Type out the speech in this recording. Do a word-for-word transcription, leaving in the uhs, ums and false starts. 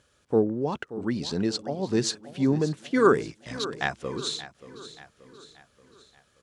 "For what reason is all this fume and fury?" asked Athos.